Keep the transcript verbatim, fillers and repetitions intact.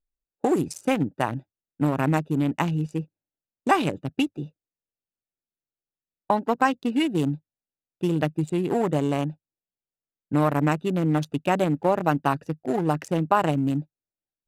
Ui sentään, Noora Mäkinen ähisi. Läheltä piti. Onko kaikki hyvin? Tilda kysyi uudelleen. Noora Mäkinen nosti käden korvan taakse kuullakseen paremmin.